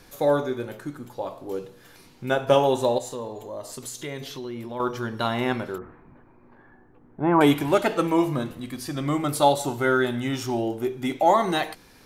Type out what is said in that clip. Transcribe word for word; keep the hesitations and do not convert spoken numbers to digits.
farther than a cuckoo clock would. And that bellow is also uh, substantially larger in diameter. Anyway, you can look at the movement. You can see the movement's also very unusual. The, the arm neck